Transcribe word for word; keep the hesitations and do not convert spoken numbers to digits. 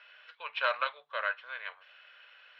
Escuchar la cucaracha sería